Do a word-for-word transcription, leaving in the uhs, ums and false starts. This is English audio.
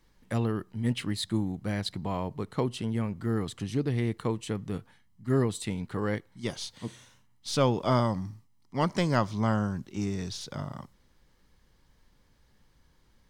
elementary school basketball, but coaching young girls, because you're the head coach of the girls team, correct? Yes. Okay. So um, one thing I've learned is uh,